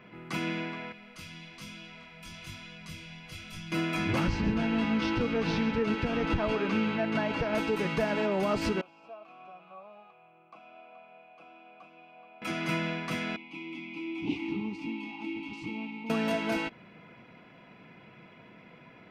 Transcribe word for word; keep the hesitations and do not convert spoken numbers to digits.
忘れられぬ人が銃で撃たれ倒れ、みんな泣いた後で誰を忘れ去ったの。飛行船が赤く空に燃え上がった。